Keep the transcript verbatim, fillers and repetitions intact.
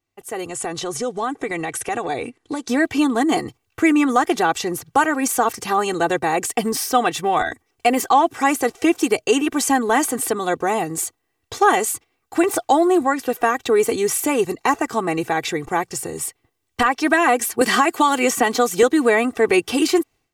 Setting essentials you'll want for your next getaway, like European linen, premium luggage options, buttery soft Italian leather bags, and so much more. And is all priced at fifty to eighty percent less than similar brands. Plus, Quince only works with factories that use safe and ethical manufacturing practices. Pack your bags with high-quality essentials you'll be wearing for vacation.